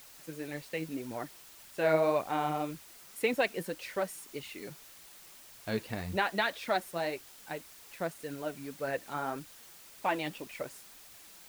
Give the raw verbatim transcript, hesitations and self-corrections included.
is interstate anymore. So um, seems like it's a trust issue. Okay. Not not trust like I trust and love you, but um, financial trust.